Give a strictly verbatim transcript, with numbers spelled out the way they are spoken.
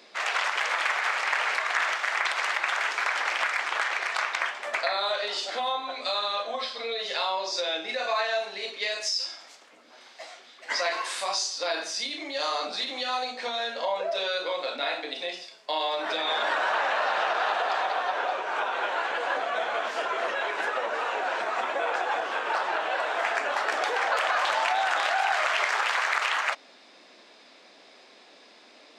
Äh, ich komme äh, ursprünglich aus äh, Niederbayern, lebe jetzt seit fast seit sieben Jahren, sieben Jahren in Köln und, äh, und äh, nein, bin ich nicht. Und äh,